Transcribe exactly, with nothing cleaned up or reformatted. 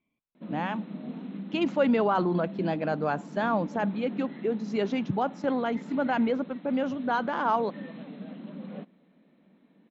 né? Quem foi meu aluno aqui na graduação sabia que eu, eu dizia, gente, bota o celular em cima da mesa para me ajudar a dar aula.